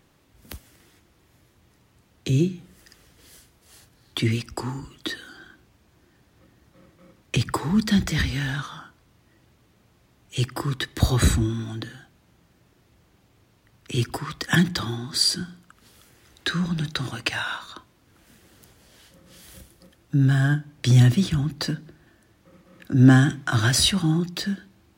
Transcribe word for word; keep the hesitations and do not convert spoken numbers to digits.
Et tu écoutes. Écoute intérieure. Écoute profonde. Écoute intense. Tourne ton regard. Main bienveillante. Main rassurante